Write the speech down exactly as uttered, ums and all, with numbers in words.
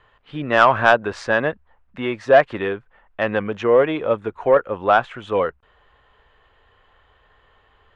He now had the Senate, the executive, and the majority of the court of last resort.